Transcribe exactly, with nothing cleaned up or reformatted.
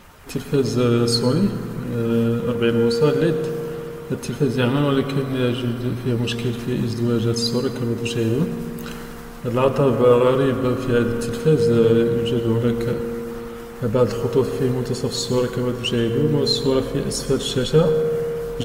التلفاز سوني أربعين بوصة ليد. التلفاز يعمل ولكن يوجد فيه مشكل في ازدواجات الصورة كما تشاهدون. العطب غريب في هذا التلفاز، يوجد هناك بعض الخطوط في منتصف الصورة كما تشاهدون، والصورة في أسفل الشاشة